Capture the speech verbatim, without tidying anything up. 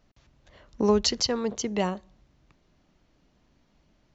лучше чем у тебя